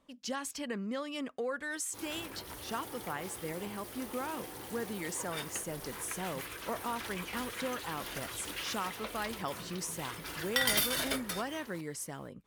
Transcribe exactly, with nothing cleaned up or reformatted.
You just hit a million orders stage? Shopify's there to help you grow. Whether you're selling scented soap or offering outdoor outfits, Shopify helps you sell. Wherever and whatever you're selling,